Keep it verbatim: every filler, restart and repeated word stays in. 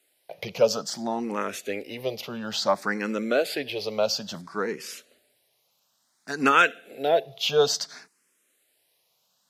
because it's long-lasting, even through your suffering. And the message is a message of grace. And not, not just